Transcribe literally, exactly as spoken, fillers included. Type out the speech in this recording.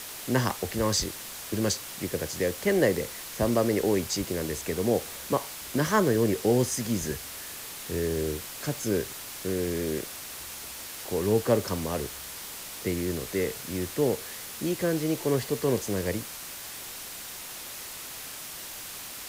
那覇、沖縄市、うるま市という形で県内でさんばんめに多い地域なんですけども、まあ、那覇のように多すぎず、かつこうローカル感もあるっていうので言うと、いい感じにこの人とのつながり